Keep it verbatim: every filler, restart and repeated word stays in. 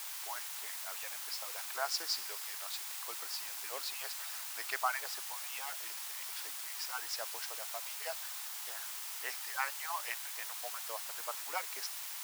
pues que habían empezado las clases, y lo que nos indicó el presidente Orsi es de qué manera se podía este, efectivizar ese apoyo a la familia en este año en, en un momento bastante particular, que es